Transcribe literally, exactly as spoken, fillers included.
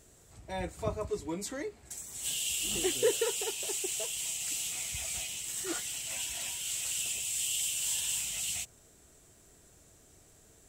and fuck up his windscreen?